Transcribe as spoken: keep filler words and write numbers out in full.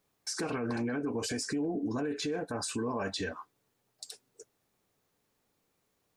Ezkerraldean geratuko zaizkigu Udaletxea eta Zuloaga etxea.